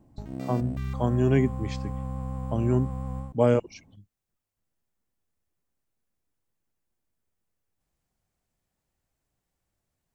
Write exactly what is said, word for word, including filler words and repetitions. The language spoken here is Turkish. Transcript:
Kan, kanyona gitmiştik. Kanyon bayağı hoş.